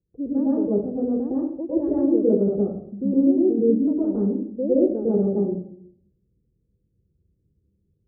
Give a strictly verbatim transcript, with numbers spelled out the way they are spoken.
ଥିବା ଗଛଲତା ଓ ପ୍ରାଣୀ ଜଗତ ଦୁହେଁ ଦୁହିଁଙ୍କ ପାଇଁ ବେଶ୍ ଦରକାରୀ।